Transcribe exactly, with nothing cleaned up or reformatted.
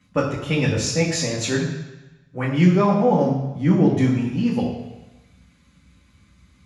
But the king of the snakes answered, "When you go home, you will do me evil."